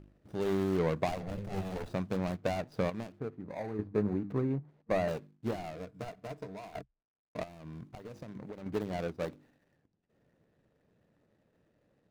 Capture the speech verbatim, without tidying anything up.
monthly or bilingual or something like that. So I'm not sure if you've always been weekly, but yeah, that, that that's a lot. Um, I guess I'm, what I'm getting at is like